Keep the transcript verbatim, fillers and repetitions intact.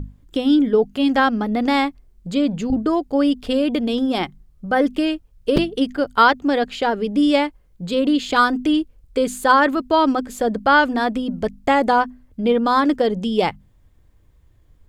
केईं लोकें दा मन्नना ऐ जे जूडो कोई खेढ नेईं ऐ बल्के एह् इक आत्मरक्षा विधि ऐ जेह्ड़ी शांति ते सार्वभौमक सद्भावना दी बत्तै दा निर्माण करदी ऐ।